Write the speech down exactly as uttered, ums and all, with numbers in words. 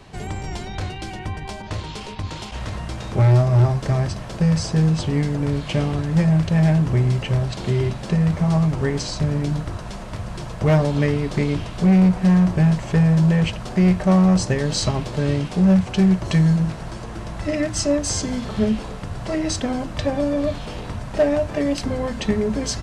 Well guys, this is Unit Giant and we just beat Diddy Kong Racing. Well, maybe we haven't finished because there's something left to do. It's a secret, please don't tell that there's more to this